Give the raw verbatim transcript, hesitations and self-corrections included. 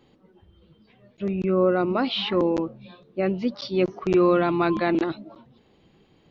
ruyora-mashyo yanzikiye kuyora-magana.